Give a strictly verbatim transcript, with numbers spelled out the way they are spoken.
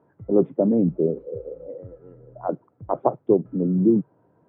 logicamente eh, ha, ha fatto negli ultimi